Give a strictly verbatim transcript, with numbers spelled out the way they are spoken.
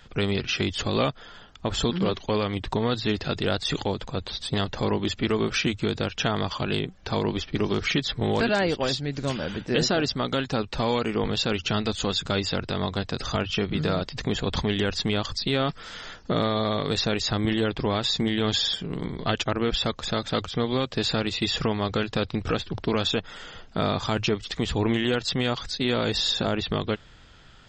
პრემიერი შეიცვალა. აბსოლუტურად ყველა მიდგომა ძირითადი რაც იყო, თქვათ, წინა მთავრობის პირობებში, იგივე დარჩა ამ ახალი მთავრობის პირობებშიც. რა იყო ეს მიდგომები? ეს არის მაგალითად მთავარი, რომ ეს არის ჯანდაცვაზე გაიზარდა მაგალითად ხარჯები და თითქმის ოთხ მილიარდს მიაღწია. ეს არის სამი მილიარდ რვაასი მილიონს აჭარბებს საგრძნობლად. ეს არის ის, რომ მაგალითად ინფრასტრუქტურაზე ხარჯები თითქმის ორ მილიარდს მიაღწია. ეს არის მაგალითად